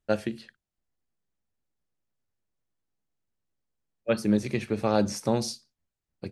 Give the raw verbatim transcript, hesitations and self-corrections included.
graphique. Ouais, c'est métier que je peux faire à distance.